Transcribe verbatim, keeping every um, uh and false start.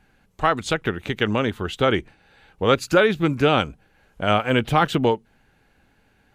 private sector to kick in money for a study. Well, that study's been done, uh, and it talks about